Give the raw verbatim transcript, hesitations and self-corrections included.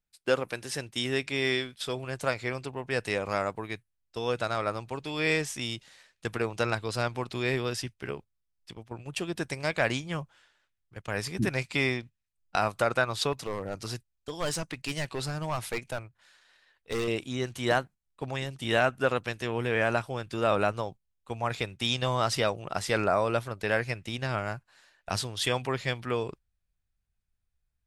de repente sentís de que sos un extranjero en tu propia tierra, ¿verdad? Porque todos están hablando en portugués y te preguntan las cosas en portugués y vos decís, pero tipo, por mucho que te tenga cariño, me parece que tenés que adaptarte a nosotros, ¿verdad? Entonces, todas esas pequeñas cosas nos afectan. Eh, identidad, como identidad, de repente vos le ves a la juventud hablando como argentino hacia, un, hacia el lado de la frontera argentina, ¿verdad? Asunción, por ejemplo,